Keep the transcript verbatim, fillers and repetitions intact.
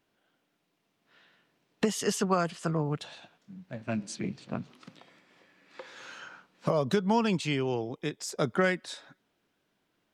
This is the word of the Lord. Thanks be to God. Well, good morning to you all. It's a great